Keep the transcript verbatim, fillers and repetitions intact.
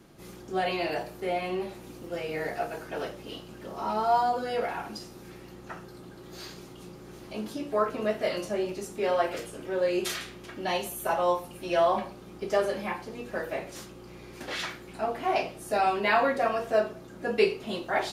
letting it a thin layer of acrylic paint. Go all the way around. And keep working with it until you just feel like it's a really nice, subtle feel. It doesn't have to be perfect. Okay, so now we're done with the, the big paintbrush.